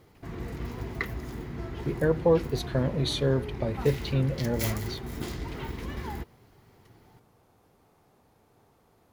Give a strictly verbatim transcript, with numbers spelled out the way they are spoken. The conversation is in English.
The airport is currently served by fifteen airlines.